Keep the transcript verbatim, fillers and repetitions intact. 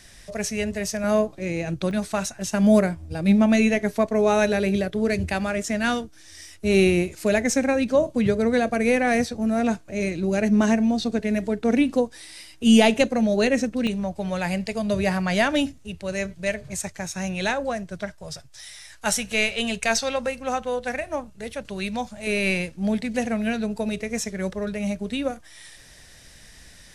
Presidente del Senado, eh, Antonio Faz Alzamora, la misma medida que fue aprobada en la legislatura, en Cámara y Senado, eh, fue la que se radicó. Pues yo creo que La Parguera es uno de los eh, lugares más hermosos que tiene Puerto Rico y hay que promover ese turismo, como la gente cuando viaja a Miami y puede ver esas casas en el agua, entre otras cosas. Así que en el caso de los vehículos a todo terreno, de hecho tuvimos eh, múltiples reuniones de un comité que se creó por orden ejecutiva,